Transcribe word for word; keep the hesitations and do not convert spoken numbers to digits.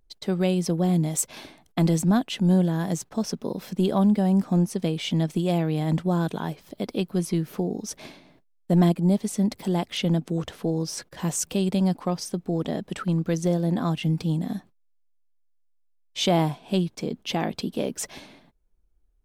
to raise awareness and as much moolah as possible for the ongoing conservation of the area and wildlife at Iguazu Falls, the magnificent collection of waterfalls cascading across the border between Brazil and Argentina. Cher hated charity gigs,